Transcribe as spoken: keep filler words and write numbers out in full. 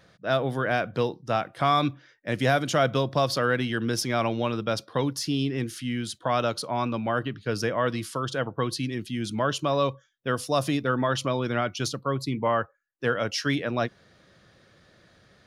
over at built dot com. And if you haven't tried Built Puffs already, you're missing out on one of the best protein infused products on the market, because they are the first ever protein infused marshmallow. They're fluffy, they're marshmallowy, they're not just a protein bar, they're a treat. And like